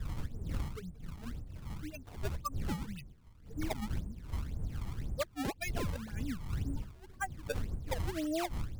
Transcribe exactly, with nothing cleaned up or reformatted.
ไม่ได้